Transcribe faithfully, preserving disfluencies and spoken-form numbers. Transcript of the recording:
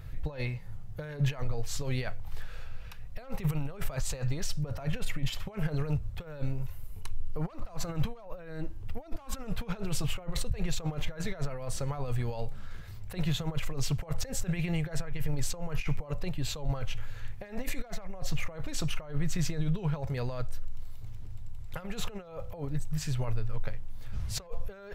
play uh, jungle, so yeah. I don't even know if I said this, but I just reached one hundred, um, one thousand two hundred subscribers, so thank you so much, guys. You guys are awesome. I love you all. Thank you so much for the support. Since the beginning, you guys are giving me so much support. Thank you so much. And if you guys are not subscribed, please subscribe. It's easy and you do help me a lot. I'm just gonna... Oh, this, this is worded. Okay. So, uh,